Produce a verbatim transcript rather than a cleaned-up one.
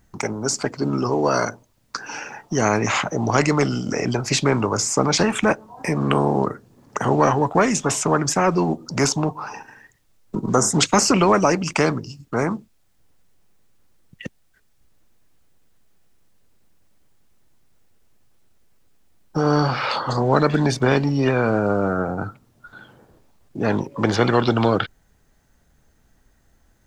كان الناس فاكرين اللي هو يعني ح- المهاجم ال- اللي مفيش منه، بس انا شايف لا، انه هو هو كويس، بس هو اللي مساعده جسمه. بس مش حاسه اللي هو اللعيب الكامل، فاهم؟ آه هو انا بالنسبه لي آه يعني بالنسبه لي برضه نيمار.